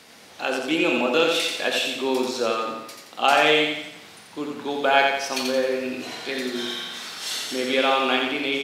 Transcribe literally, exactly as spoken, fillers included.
as being a mother as she goes, uh, I could go back somewhere in, till maybe around nineteen eighty.